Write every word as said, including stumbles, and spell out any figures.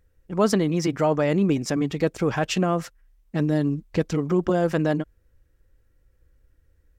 it wasn't an easy draw by any means. I mean, to get through Khachanov and then get through Rublev and then